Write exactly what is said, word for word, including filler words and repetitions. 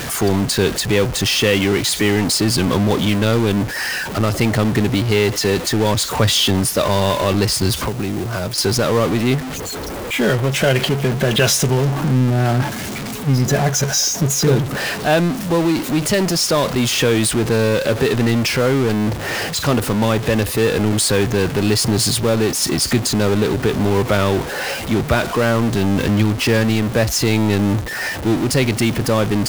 platform to, to be able to share your experiences and, and what you know, and and I think I'm going to be here to, to ask questions that our, our listeners probably will have. So is that all right with you? Sure, we'll try to keep it digestible and uh, easy to access. That's good. Um, well, we, we tend to start these shows with a, a bit of an intro, and it's kind of for my benefit and also the, the listeners as well. It's it's good to know a little bit more about your background and, and your journey in betting, and we'll, we'll take a deeper dive into